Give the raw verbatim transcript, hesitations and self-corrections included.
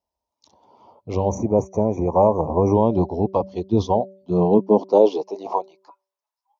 Jean-Sébastien Girard rejoint le groupe après deux ans de reportage téléphonique.